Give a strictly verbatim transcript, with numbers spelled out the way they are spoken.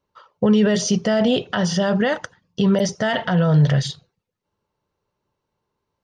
Universitari a Zagreb i més tard a Londres.